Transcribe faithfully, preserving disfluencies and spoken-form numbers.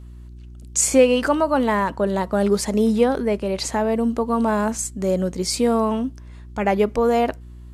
seguí como con la, con la, con el gusanillo de querer saber un poco más de nutrición para yo poder